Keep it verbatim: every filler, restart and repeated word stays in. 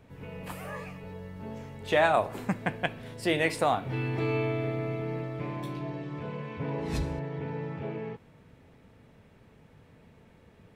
Ciao. See you next time.